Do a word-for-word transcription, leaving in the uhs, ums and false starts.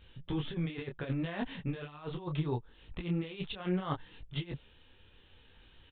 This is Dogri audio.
तुस मेरे कन्नै नराज हो गियो ते नेईं चाहना जे